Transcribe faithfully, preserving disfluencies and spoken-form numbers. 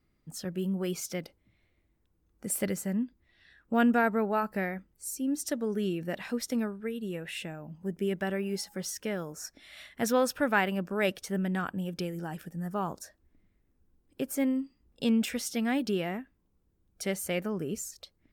are being wasted. The Citizen, one Barbara Walker, seems to believe that hosting a radio show would be a better use of her skills, as well as providing a break to the monotony of daily life within the vault. It's an interesting idea, to say the least.